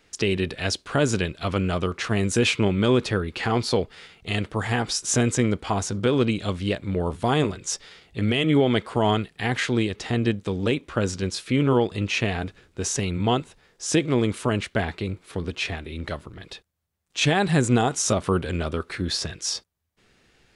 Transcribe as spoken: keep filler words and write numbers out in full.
stated as president of another transitional military council, and perhaps sensing the possibility of yet more violence, Emmanuel Macron actually attended the late president's funeral in Chad the same month, signaling French backing for the Chadian government. Chad has not suffered another coup since.